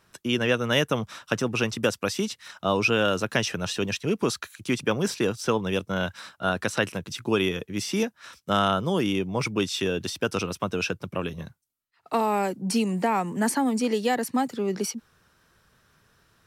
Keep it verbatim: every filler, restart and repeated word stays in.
И, наверное, на этом хотел бы, Жень, тебя спросить, уже заканчивая наш сегодняшний выпуск, какие у тебя мысли в целом, наверное, касательно категории ви си, ну и, может быть, для себя тоже рассматриваешь это направление? А, Дим, да, на самом деле я рассматриваю для себя